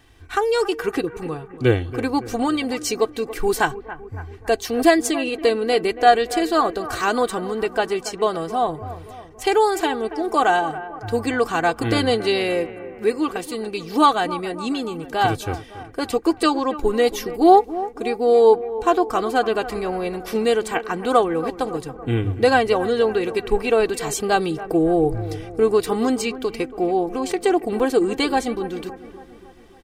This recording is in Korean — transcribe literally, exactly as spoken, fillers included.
학력이 그렇게 높은 거야. 네. 그리고 부모님들 직업도 교사. 그러니까 중산층이기 때문에 내 딸을 최소한 어떤 간호 전문대까지를 집어넣어서 새로운 삶을 꿈꿔라. 독일로 가라. 그때는 음. 이제 외국을 갈 수 있는 게 유학 아니면 이민이니까. 그렇죠. 그래서 적극적으로 보내주고 그리고 파독 간호사들 같은 경우에는 국내로 잘 안 돌아오려고 했던 거죠. 음. 내가 이제 어느 정도 이렇게 독일어에도 자신감이 있고 그리고 전문직도 됐고 그리고 실제로 공부를 해서 의대 가신 분들도